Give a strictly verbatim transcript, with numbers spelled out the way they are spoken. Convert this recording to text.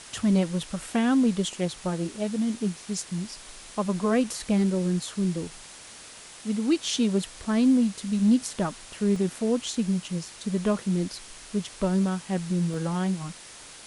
Toinette was profoundly distressed by the evident existence of a great scandal and swindle, with which she was plainly to be mixed up through the forged signatures to the documents which Boehmer had been relying on.